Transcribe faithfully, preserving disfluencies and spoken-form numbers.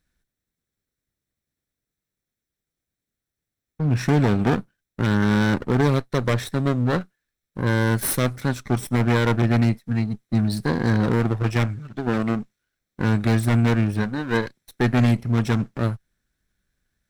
Şimdi şöyle oldu. Ee, oraya hatta başlamamda e, satranç kursuna bir ara beden eğitimine gittiğimizde e, orada hocam gördü ve onun e, gözlemleri üzerine ve beden eğitimi hocam